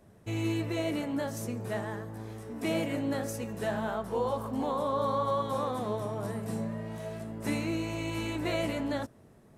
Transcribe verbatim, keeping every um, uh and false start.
И верен навсегда, верен навсегда, Бог мой.